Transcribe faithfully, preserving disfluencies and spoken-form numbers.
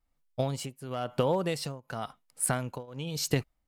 音質はどうでしょうか？参考にして